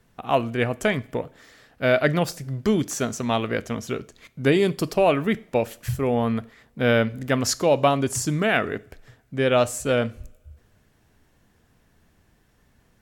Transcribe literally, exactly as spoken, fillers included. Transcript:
aldrig har tänkt på. Uh, Agnostic Bootsen, som alla vet hur de ser ut. Det är ju en total rip-off från uh, det gamla ska-bandet Sumerip. Deras... Uh,